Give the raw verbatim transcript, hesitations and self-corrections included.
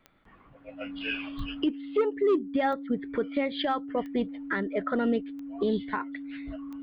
It simply dealt with potential profit and economic impact.